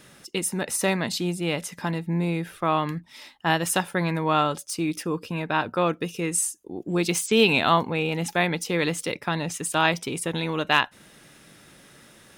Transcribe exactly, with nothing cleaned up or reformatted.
It's so much easier to kind of move from uh, the suffering in the world to talking about God, because we're just seeing it, aren't we? In this very materialistic kind of society, suddenly all of that